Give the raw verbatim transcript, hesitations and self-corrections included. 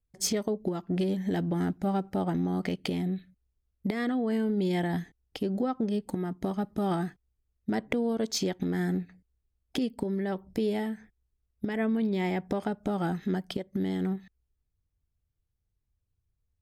Cik ogwokgi labongo apoka apoka mo keken. Dano wengo myera ki gwokgi i kom apoka apoka ma turo cik man. Ki i kom lok peya ma romo nyayo apoka apoka ma kit meno.